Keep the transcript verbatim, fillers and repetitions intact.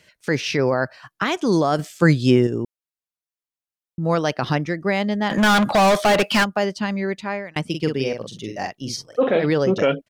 for sure. I'd love for you more like a hundred grand in that non-qualified account by the time you retire. And I think you'll be able to do that easily. Okay. I really okay. do.